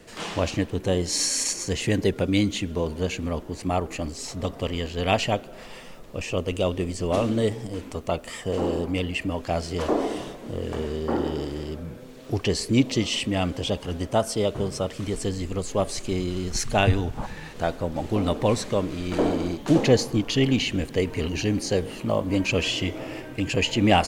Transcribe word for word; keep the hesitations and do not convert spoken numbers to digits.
Właśnie tutaj ze świętej pamięci, bo w zeszłym roku zmarł ksiądz dr Jerzy Rasiak, ośrodek audiowizualny, to tak e, mieliśmy okazję e, uczestniczyć. Miałem też akredytację jako z archidiecezji wrocławskiej z Kaju, taką ogólnopolską i uczestniczyliśmy w tej pielgrzymce w no, większości, większości miast.